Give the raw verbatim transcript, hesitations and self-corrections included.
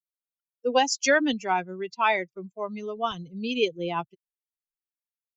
The West German driver retired from Formula One immediately after.